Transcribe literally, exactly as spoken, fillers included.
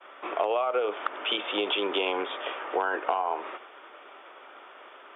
A lot of P C Engine games weren't um,